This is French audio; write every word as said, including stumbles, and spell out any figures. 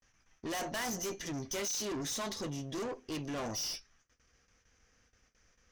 La base des plumes cachées au centre du dos est blanche.